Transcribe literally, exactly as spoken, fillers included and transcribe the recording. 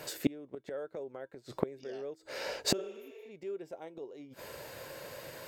feud with Jericho, Marcus Queensberry yeah. rules. So you usually do this angle.